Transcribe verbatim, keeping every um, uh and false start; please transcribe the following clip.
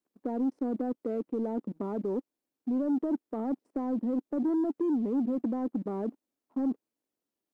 सरकारी सौदा तय केलाक बादो निरंतर पाँच साल धरि पदोन्नति नहीं भेटबाक बाद हम